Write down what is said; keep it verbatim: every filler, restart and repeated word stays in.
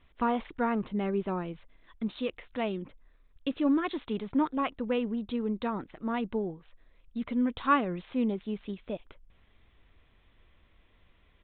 Fire sprang to Mary's eyes, and she exclaimed, "If your Majesty does not like the way we do and dance at my balls, you can retire as soon as you see fit."